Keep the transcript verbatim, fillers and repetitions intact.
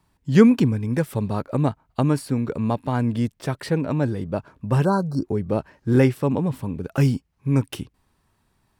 ꯌꯨꯝꯒꯤ ꯃꯅꯤꯡꯗ ꯐꯝꯕꯥꯛ ꯑꯃ ꯑꯃꯁꯨꯡ ꯃꯄꯥꯟꯒꯤ ꯆꯥꯛꯁꯪ ꯑꯃ ꯂꯩꯕ ꯚꯔꯥꯒꯤ ꯑꯣꯏꯕ ꯂꯩꯐꯝ ꯑꯃ ꯐꯪꯕꯗ ꯑꯩ ꯉꯛꯈꯤ꯫